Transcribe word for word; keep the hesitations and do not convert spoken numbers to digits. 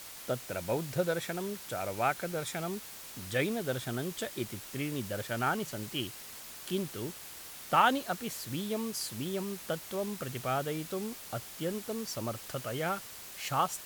तत्र बौद्धदर्शनं चार्वाकदर्शनं जैनदर्शनञ्च इति त्रीणि दर्शनानि सन्ति किन्तु तानि अपि स्वीयं स्वीयं तत्त्वं प्रतिपादयितुम् अत्यन्तं समर्थतया शास्त्रं